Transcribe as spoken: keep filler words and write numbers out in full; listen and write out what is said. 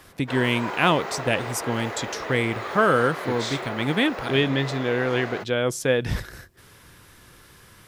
figuring out that he's going to trade her for Which becoming a vampire. We had mentioned it earlier, but Giles said